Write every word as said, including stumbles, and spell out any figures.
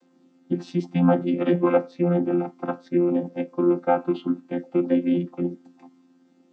Il sistema di regolazione della trazione è collocato sul tetto dei veicoli.